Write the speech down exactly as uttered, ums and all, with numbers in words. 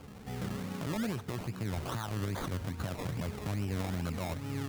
A limit is basically a high ratio of compressors, like twenty to one and above.